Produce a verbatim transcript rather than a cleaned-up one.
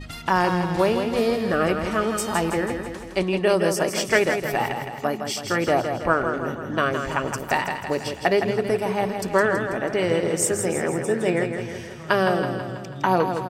I'm weighing in nine pounds lighter, and you know that's like straight up fat, like straight up burn nine pounds of fat, which I didn't even think I had to burn, but I did. It's in there. It was in there. Um, I